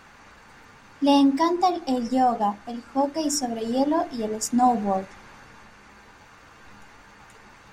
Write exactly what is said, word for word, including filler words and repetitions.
Le encantan el yoga, el hockey sobre hielo y el snowboard.